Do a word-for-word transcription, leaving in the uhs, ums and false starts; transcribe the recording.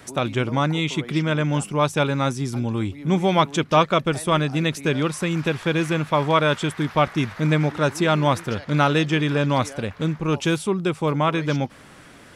al Germaniei și crimele monstruoase ale nazismului. Nu vom accepta ca persoane din exterior să interfereze în favoarea acestui partid, în democrația noastră, în alegerile noastre, în procesul de formare democratică.